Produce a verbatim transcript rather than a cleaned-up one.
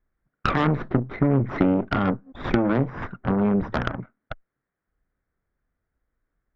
constituency of Suez and Lansdowne.